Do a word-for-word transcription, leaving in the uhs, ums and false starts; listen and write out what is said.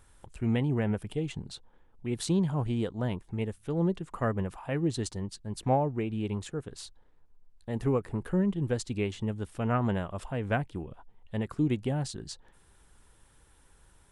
Through many ramifications, we have seen how he at length made a filament of carbon of high resistance and small radiating surface, and through a concurrent investigation of the phenomena of high vacua and occluded gases,